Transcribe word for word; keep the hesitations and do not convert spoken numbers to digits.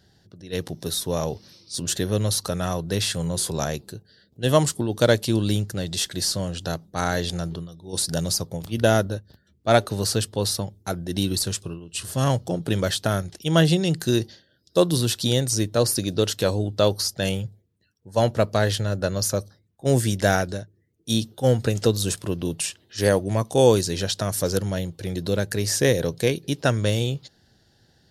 Pedirei para o pessoal subscrever o nosso canal, deixem o nosso like. Nós vamos colocar aqui o link nas descrições da página do negócio da nossa convidada para que vocês possam aderir os seus produtos. Vão, comprem bastante. Imaginem que todos os quinhentos e tal seguidores que a Whole Talks tem vão para a página da nossa convidada e comprem todos os produtos. Já é alguma coisa, já estão a fazer uma empreendedora crescer, ok? E também